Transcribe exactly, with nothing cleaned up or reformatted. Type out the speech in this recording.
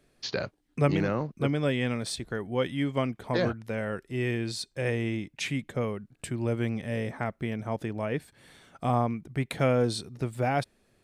step. Let me you know. Let me let you in on a secret. What you've uncovered yeah. there is a cheat code to living a happy and healthy life, um, because the vast